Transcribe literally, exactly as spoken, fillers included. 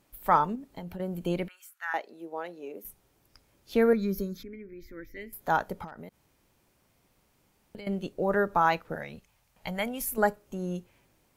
from and put in the database that you want to use. Here we're using human resources dot department. Put in the order by query, and then you select the